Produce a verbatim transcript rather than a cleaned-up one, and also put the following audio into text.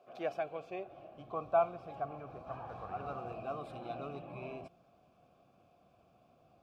aquí a San José y contarles el camino que estamos recorriendo. Álvaro Delgado señaló de que